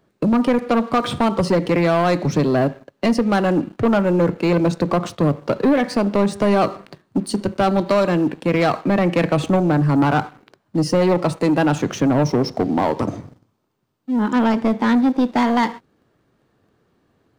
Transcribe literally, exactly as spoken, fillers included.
Mä oon kirjoittanut kaksi fantasiakirjaa aikuisille. Ensimmäinen Punainen nyrkki ilmestyi kaksituhattayhdeksäntoista ja nyt sitten tämä mun toinen kirja Merenkirkas nummenhämärä, niin se julkaistiin tänä syksynä Osuuskummalta. No, aloitetaan heti tällä